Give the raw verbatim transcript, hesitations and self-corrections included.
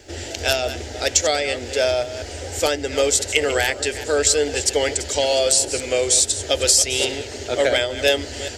Um, I try and uh, find the most interactive person that's going to cause the most of a scene okay. around them.